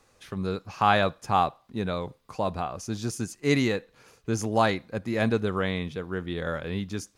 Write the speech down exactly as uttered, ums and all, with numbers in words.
from the high up top, you know, clubhouse. There's just this idiot, this light at the end of the range at Riviera, and he just